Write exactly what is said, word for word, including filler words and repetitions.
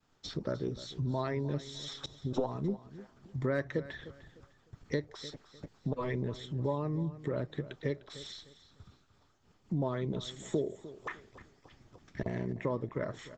So that is minus one bracket x minus one bracket x minus four, and draw the graph.